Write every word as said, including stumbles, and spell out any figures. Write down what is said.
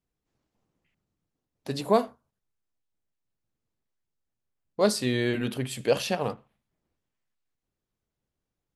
T'as dit quoi? Ouais, c'est le truc super cher là.